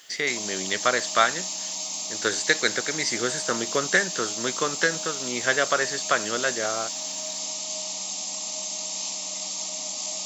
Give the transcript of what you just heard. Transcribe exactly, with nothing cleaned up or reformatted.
y me vine para España. Entonces te cuento que mis hijos están muy contentos, muy contentos. Mi hija ya parece española, ya